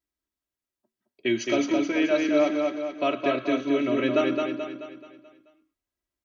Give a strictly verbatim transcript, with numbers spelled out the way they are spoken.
Euskal Konfederazioak parte hartu zuen horretan?